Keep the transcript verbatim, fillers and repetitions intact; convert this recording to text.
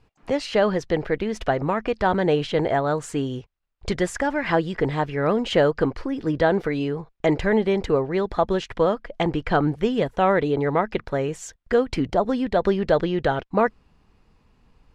This show has been produced by Market Domination, L L C. To discover how you can have your own show completely done for you and turn it into a real published book and become the authority in your marketplace, go to w w w dot market